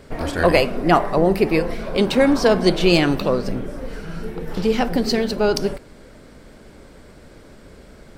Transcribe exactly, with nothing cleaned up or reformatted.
Okay, no, I won't keep you. In terms of the G M closing, do you have concerns about the